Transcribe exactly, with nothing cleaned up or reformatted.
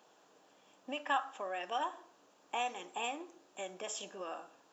Make Up Forever, N and N, and Desigual.